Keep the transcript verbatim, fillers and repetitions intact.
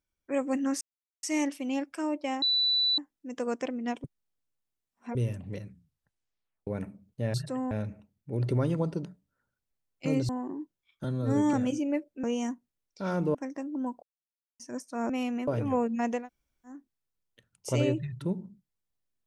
Pero pues no sé, al fin y al cabo ya me tocó terminarlo. Ajá. Bien, bien. Bueno, ya, Justo ya, último año, ¿cuánto? ¿Dónde? eso. Ah, no, ¿de No, qué a mí año? sí me podía. Ah, dos, Faltan como cosas todavía. Me, me dos años. voy más de la mitad. ¿Cuántos años Sí, tienes tú?